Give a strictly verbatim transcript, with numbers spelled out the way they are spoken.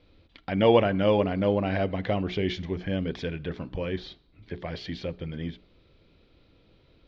I know what I know, and I know when I have my conversations with him, it's at a different place. If I see something that he's